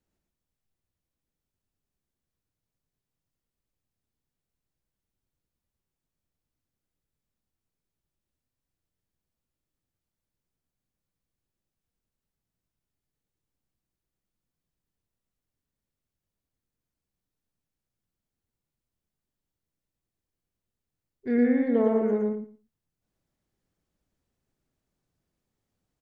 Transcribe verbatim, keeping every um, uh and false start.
Mm, no, no.